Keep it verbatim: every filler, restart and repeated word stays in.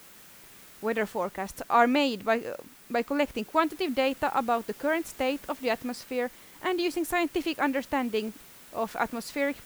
weather forecasts are made by, uh, by collecting quantitative data about the current state of the atmosphere and using scientific understanding of atmospheric